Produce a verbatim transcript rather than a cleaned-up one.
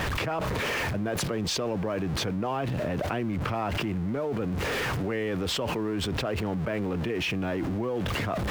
Cup, and that's been celebrated tonight at Amy Park in Melbourne, where the Socceroos are taking on Bangladesh in a World Cup